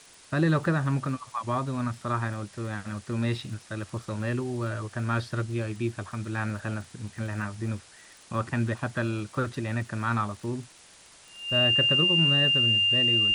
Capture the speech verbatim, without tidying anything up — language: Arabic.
قال لي لو كده احنا ممكن نروح مع بعض، وانا الصراحه يعني قلت له يعني قلت له ماشي، نستغل الفرصه وماله، و- وكان معاه اشتراك في اي بي، فالحمد لله يعني دخلنا في المكان اللي احنا عاوزينه. هو كان بي- حتى الكوتش اللي هناك كان معانا على طول. فكانت تجربه مميزه بالنسبه لي.